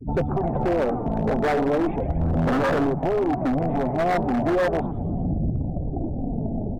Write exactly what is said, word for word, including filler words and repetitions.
That's pretty fair evaluation. And when you're paid to use your hands and do all this